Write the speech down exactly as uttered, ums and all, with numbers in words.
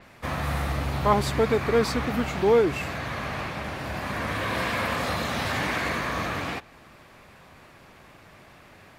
Carro cinquenta e três, cinco vinte e dois.